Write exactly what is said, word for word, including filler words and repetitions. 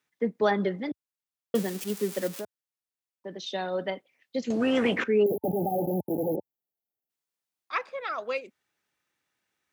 this blend of vintages and pieces that are built for the show that just really create such a vibrancy to the. I cannot wait